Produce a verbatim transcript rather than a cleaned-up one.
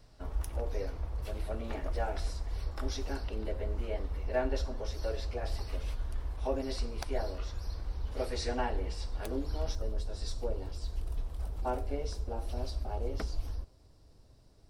ópera, polifonía, jazz, música independiente, grandes compositores clásicos, jóvenes iniciados, profesionales, alumnos de nuestras escuelas, parques, plazas, bares.